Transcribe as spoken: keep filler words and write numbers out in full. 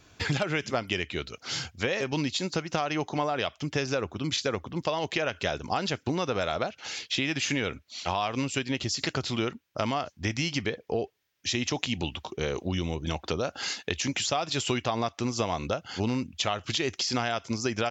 üretmem gerekiyordu. Ve bunun için tabii tarihi okumalar yaptım, tezler okudum, bir şeyler okudum falan okuyarak geldim. Ancak bununla da beraber şeyi de düşünüyorum. Harun'un söylediğine kesinlikle katılıyorum ama dediği gibi o şeyi çok iyi bulduk, e, uyumu bir noktada. E, çünkü sadece soyut anlattığınız zaman da bunun çarpıcı etkisini hayatınızda idrak